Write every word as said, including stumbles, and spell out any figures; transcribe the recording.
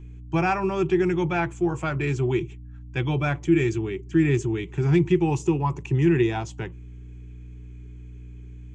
but I don't know that they're going to go back four or five days a week. They go back two days a week, three days a week, because I think people will still want the community aspect